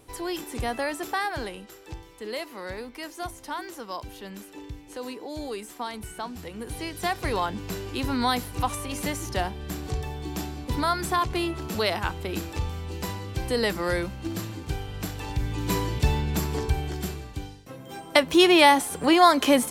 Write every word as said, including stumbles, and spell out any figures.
to eat together as a family. Deliveroo gives us tons of options, so we always find something that suits everyone, even my fussy sister. If Mum's happy, we're happy. Deliveroo. At P B S, we want kids